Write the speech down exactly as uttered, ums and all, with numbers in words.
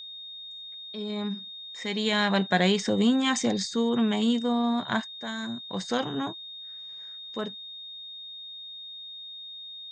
Eh, Sería Valparaíso, Viña, hacia el sur me he ido hasta Osorno, Puer-